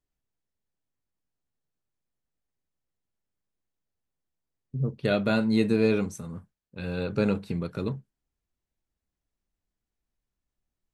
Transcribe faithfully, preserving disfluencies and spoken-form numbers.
Yok ya, ben yedi veririm sana. Ee, ben okuyayım bakalım.